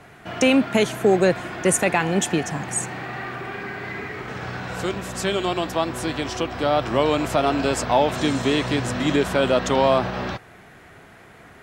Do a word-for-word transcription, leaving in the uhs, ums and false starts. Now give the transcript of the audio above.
dem Pechvogel des vergangenen Spieltags. fünfzehn Uhr neunundzwanzig in Stuttgart. Rowan Fernandes auf dem Weg ins Bielefelder Tor.